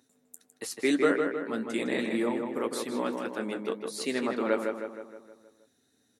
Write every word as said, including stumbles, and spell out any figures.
Spielberg mantiene el guion próximo al tratamiento cinematográfico.